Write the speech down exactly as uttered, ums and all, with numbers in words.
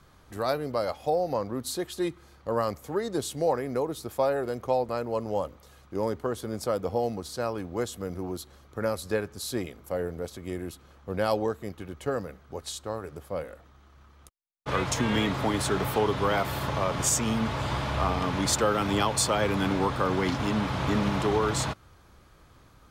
Driving by a home on Route sixty around three this morning, noticed the fire, then called nine one one. The only person inside the home was Sally Wisman, who was pronounced dead at the scene. Fire investigators are now working to determine what started the fire. Our two main points are to photograph uh, the scene. Uh, we start on the outside and then work our way in indoors.